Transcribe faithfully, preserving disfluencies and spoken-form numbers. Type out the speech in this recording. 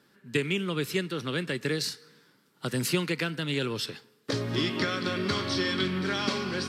de mil novecientos noventa y tres. Atención que canta Miguel Bosé. Y cada noche vendrá una